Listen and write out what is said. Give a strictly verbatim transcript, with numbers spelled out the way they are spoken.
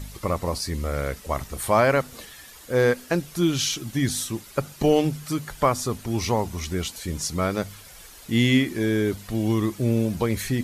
para a próxima quarta-feira. Antes disso, a ponte que passa pelos jogos deste fim de semana e por um Benfica